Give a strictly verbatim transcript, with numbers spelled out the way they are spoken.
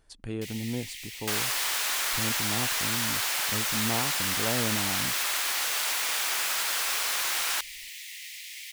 It's appeared in the mist before, panting after him with open mouth and glaring eyes.